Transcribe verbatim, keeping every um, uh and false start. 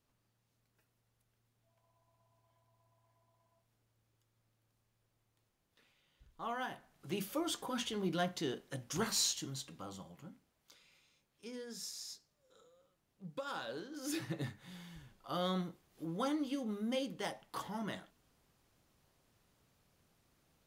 All right, the first question we'd like to address to Mister Buzz Aldrin is, uh, Buzz, um, when you made that comment